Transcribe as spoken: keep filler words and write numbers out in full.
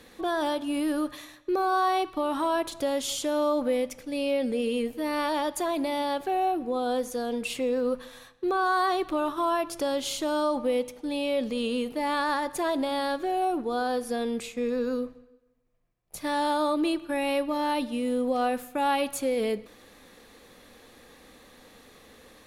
But you, my poor heart does show it clearly that I never was untrue. My poor heart does show it clearly that I never was untrue. Tell me, pray, why you are frighted.